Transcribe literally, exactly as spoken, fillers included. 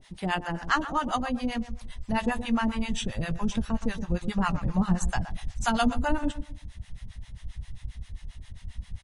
کردن. الان آقای نجفی منش پشت خط ارتباطی برنامه ما هستن. سلام میکنم.